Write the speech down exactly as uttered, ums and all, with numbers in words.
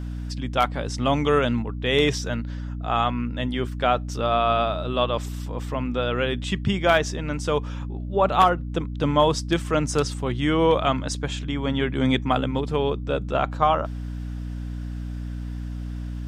Dhaka is longer and more days, and um, and you've got uh, a lot of from the Rally G P guys in. And so, what are the, the most differences for you, um, especially when you're doing it Malemoto, the Dakar?